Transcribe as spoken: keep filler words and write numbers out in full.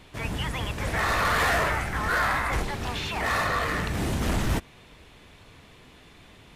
They're using it to send